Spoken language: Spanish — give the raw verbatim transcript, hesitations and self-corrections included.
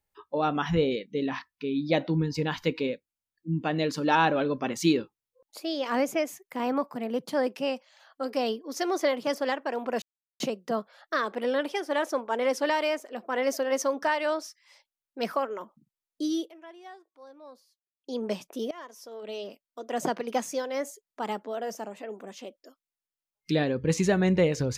o además de, de las que ya tú mencionaste, que un panel solar o algo parecido. Sí, a veces caemos con el hecho de que, ok, usemos energía solar para un proyecto. Ah, pero la energía solar son paneles solares, los paneles solares son caros, mejor no. Y en realidad podemos investigar sobre otras aplicaciones para poder desarrollar un proyecto. Claro, precisamente eso.